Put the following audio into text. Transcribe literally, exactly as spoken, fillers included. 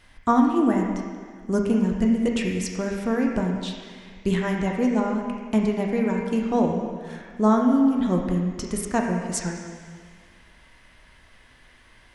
On he went, looking up into the trees for a furry bunch, behind every log and in every rocky hole, longing and hoping to discover his heart.